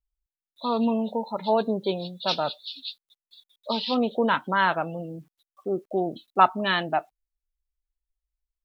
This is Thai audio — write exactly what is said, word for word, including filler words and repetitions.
เออมึงกูขอโทษจริงๆแต่แบบเออช่วงนี้กูหนักมากอะมึงคือกูรับงานแบบ